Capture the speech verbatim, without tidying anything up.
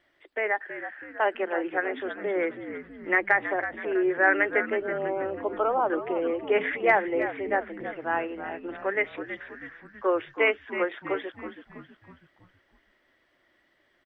espera para que realizan esos test na casa, si realmente teñen comprobado que, que é fiable ese dato que se vai nos colexios, cos test, cos cosas, cosas, cosas.